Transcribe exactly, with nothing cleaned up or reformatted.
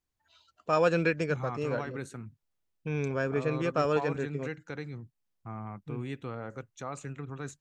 Power generate नहीं कर हाँ पाती है थोड़ा गाड़ियाँ। वाइब्रेशन। हम्म, वाइब्रेशन भी और है, अगर पावर पावर जनरेट नहीं होती। जनरेट करेंगे, हाँ हम्म। तो ये तो है, अगर चार सिलेंडर में थोड़ा सा